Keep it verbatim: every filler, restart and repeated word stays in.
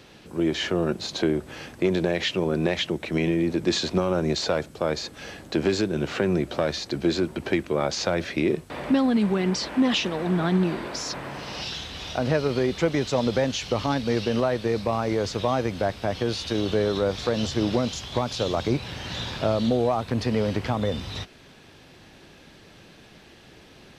Reassurance to the international and national community that this is not only a safe place to visit and a friendly place to visit, but people are safe here. Melanie Wendt, National nine News. And Heather, the tributes on the bench behind me have been laid there by uh, surviving backpackers to their uh, friends who weren't quite so lucky. Uh, more are continuing to come in.